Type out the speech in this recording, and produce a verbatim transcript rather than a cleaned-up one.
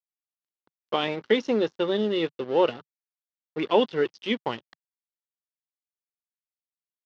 By increasing the salinity of the water, we alter its dew point.